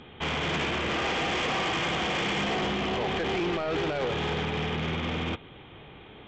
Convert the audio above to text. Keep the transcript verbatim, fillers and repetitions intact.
Oh, fifteen miles an hour.